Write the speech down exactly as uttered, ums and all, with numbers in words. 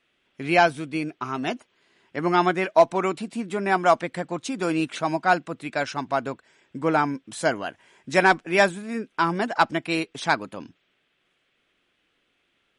রিয়াজউদ্দিন আহমেদ এবং আমাদের অপর অতিথির জন্য আমরা অপেক্ষা করছি দৈনিক সমকাল পত্রিকার সম্পাদক গোলাম সরওয়ার। জনাব রিয়াজউদ্দিন আহমেদ, আপনাকে স্বাগতম।